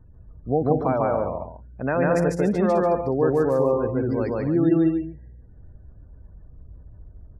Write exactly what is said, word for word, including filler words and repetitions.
won't, won't compile at all. And now, now he has to interrupt the workflow that he was like really